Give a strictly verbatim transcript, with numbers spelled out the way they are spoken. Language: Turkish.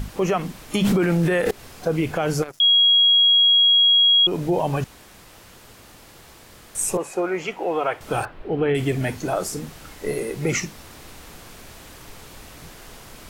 Hocam ilk bölümde tabii Karzai bu amacı sosyolojik olarak da olaya girmek lazım. E, Beşut